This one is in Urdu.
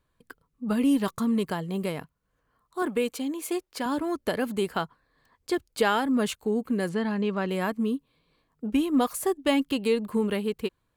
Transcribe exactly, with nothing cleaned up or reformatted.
بڑی رقم نکالنے گیا اور بے چینی سے چاروں طرف دیکھا جب چار مشکوک نظر آنے والے آدمی بے مقصد بینک کے گرد گھوم رہے تھے۔